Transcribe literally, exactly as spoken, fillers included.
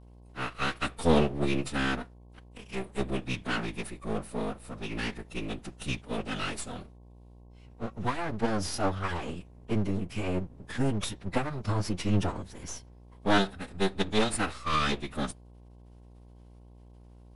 a, a cold winter, it, it would be very difficult for, for the United Kingdom to keep all the lights on. Why are bills so high in the U K? Could government policy change all of this? Well, the, the bills are high because